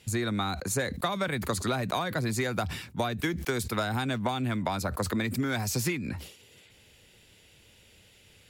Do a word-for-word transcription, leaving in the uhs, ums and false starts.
silmää. Se kaverit, koska lähit aikaisin sieltä, vai tyttöystävä ja hänen vanhempansa, koska menit myöhässä sinne?